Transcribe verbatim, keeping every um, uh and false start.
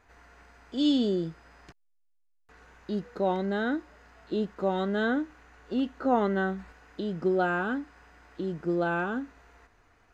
И. Икона, икона, икона. Игла, игла.